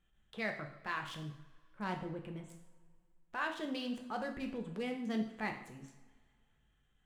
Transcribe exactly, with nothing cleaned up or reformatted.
"Care for fashion," cried the Wickamist. "Fashion means other people's whims and fancies.